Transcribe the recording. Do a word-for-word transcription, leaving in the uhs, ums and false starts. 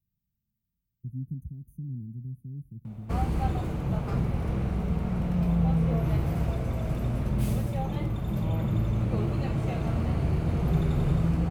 If you can talk someone into their faith, they can do it.